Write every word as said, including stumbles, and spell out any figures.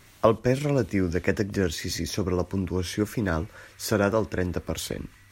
El pes relatiu d'aquest exercici sobre la puntuació final serà del trenta per cent.